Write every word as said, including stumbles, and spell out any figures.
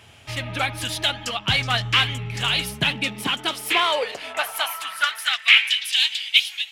Im Drug-Zustand nur einmal angreifst, dann gibt's hart aufs Maul. Was hast du sonst erwartet, hä? Ich bin